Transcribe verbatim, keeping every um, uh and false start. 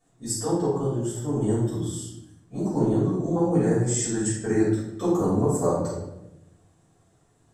Estão tocando instrumentos, incluindo uma mulher vestida de preto tocando uma flauta.